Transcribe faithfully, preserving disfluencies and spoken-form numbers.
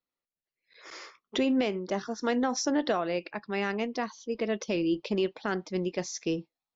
Dwi'n mynd achos mae'n noson Nadolig ac mae angen dathlu gyda'r teulu cyn i'r plant fynd i gysgu.